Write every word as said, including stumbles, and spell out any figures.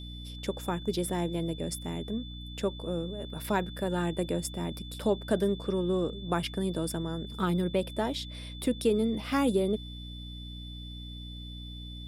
Çok farklı cezaevlerinde gösterdim. Çok e, fabrikalarda gösterdik. TOB Kadın Kurulu Başkanıydı o zaman Aynur Bektaş. Türkiye'nin her yerini